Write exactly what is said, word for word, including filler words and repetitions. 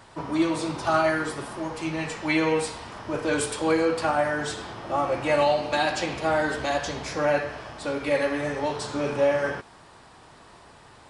Wheels and tires, the fourteen inch wheels with those Toyo tires. Um, again, all matching tires, matching tread. So again, everything looks good there.